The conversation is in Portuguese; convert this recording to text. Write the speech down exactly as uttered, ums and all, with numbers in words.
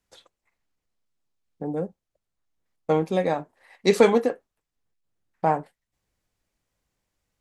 entendeu? Foi muito legal. E foi muito. Fala.